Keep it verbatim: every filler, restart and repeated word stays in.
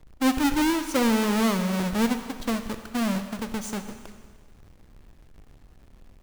We continue sailing along in a beautiful tropic climate of the Pacific.